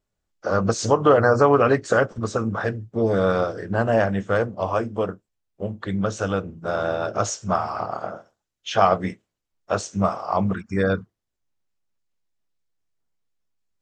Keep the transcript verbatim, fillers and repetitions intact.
آه، بس برضو يعني ازود عليك ساعات مثلا بحب آه، ان انا يعني فاهم اهايبر. ممكن مثلا آه، اسمع شعبي، اسمع عمرو دياب.